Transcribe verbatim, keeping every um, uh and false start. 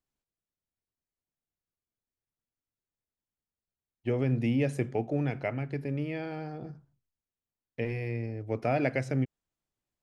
Yo vendí hace poco una cama que tenía eh, botada en la casa de mi...